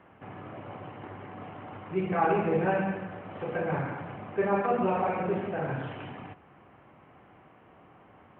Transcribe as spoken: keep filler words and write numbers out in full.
dikali dengan setengah. Kenapa delapan itu setengah?